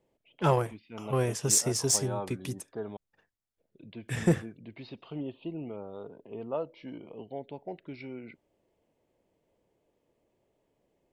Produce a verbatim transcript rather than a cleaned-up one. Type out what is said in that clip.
Je Ah trouve que ouais, c'est un ah ouais, acteur ça qui est c'est ça c'est une incroyable, il est pépite. tellement... Depuis, de- depuis ses premiers films, euh, et là, tu rends-toi compte que je,